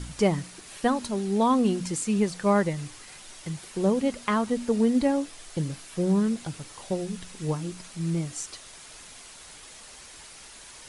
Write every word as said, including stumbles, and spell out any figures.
Death felt a longing to see his garden and floated out at the window in the form of a cold white mist.